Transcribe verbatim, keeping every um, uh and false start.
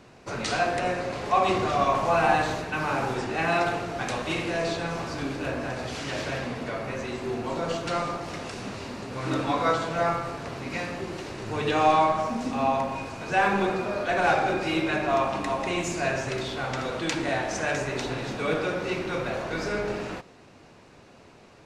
Amit a Balázs nem árulsz el, meg a Péter sem, az ő üzlettárs is mindjárt felnyújtja a kezét jó magasra, mondom magasra, igen, hogy a, a, az elmúlt legalább öt évet a, a pénzszerzéssel, meg a tőke szerzéssel is töltötték többek között,